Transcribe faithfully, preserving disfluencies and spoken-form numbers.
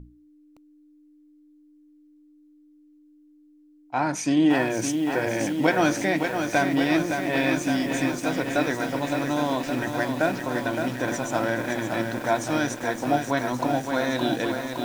Ah, sí, Ah, sí, este, este, bueno, es que bueno, es que, bueno, también, también, eh, si, si eh, gustas si, ahorita si te estamos comentamos dando algunos, si me cuentas, porque también me interesa saber, en, en tu caso, este, cómo fue, ¿no? ¿Cómo fue el, el